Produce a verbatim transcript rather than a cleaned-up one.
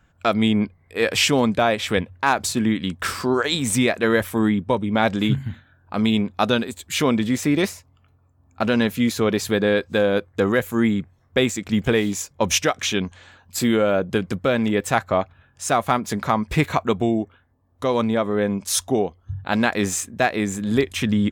I mean, Sean Dyche went absolutely crazy at the referee, Bobby Madley. I mean, I don't know. Sean, did you see this? I don't know if you saw this, where the, the, the referee basically plays obstruction to uh, the, the Burnley attacker. Southampton come, pick up the ball, go on the other end, score. And that is that is literally